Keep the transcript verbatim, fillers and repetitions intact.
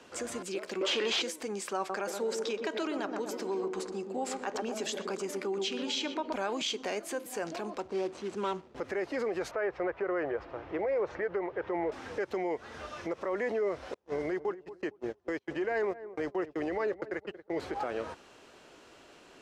Директор училища Станислав Красовский, который напутствовал выпускников, отметив, что кадетское училище по праву считается центром патриотизма. Патриотизм здесь ставится на первое место, и мы его следуем этому, этому направлению в наибольшей степени, то есть уделяем наибольшее внимание патриотическому воспитанию.